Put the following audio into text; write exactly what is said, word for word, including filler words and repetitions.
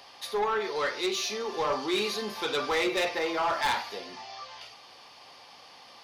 story or issue or reason for the way that they are acting.